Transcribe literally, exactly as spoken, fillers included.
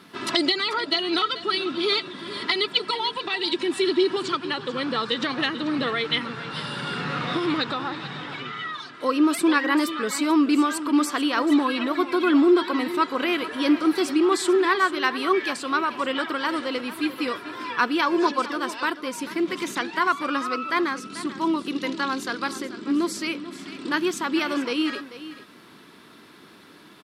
And then I heard that another plane hit, and if you go over by there, you can see the people jumping out the window. They're jumping out the window right now. Oh my God. Oímos una gran explosión, vimos cómo salía humo y luego todo el mundo comenzó a correr y entonces vimos un ala del avión que asomaba por el otro lado del edificio. Había humo por todas partes y gente que saltaba por las ventanas. Supongo que intentaban salvarse, no sé. Nadie sabía dónde ir.